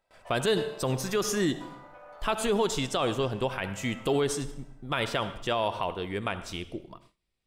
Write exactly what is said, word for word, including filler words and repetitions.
反正总之就是，他最后其实照理说很多韩剧都会是迈向比较好的圆满结果嘛。